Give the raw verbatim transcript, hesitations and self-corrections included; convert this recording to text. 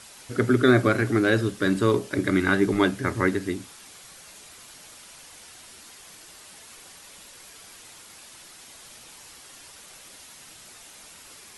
¿Qué película me puedes recomendar de suspenso encaminada así como el terror y así?